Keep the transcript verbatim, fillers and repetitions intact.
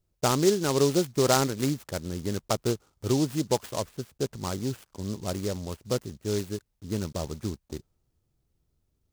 تامل نوروزس دوران ریلیز کرنہٕ یِنہٕ پتہٕ روٗز یہِ باکس آفسَس پٮ۪ٹھ مایوس کُن واریاہ مثبت جٲیزٕ یِنہٕ باووٚجوٗد تہِ۔